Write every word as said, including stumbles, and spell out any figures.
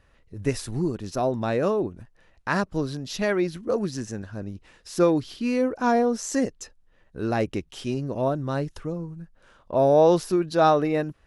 This wood is all my own, apples and cherries, roses and honey, so here I'll sit, like a king on my throne, all so jolly and